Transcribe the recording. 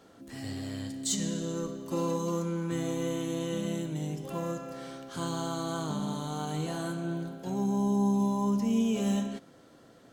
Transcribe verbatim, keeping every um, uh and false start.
배추꽃 메밀꽃 하얀 옷 위에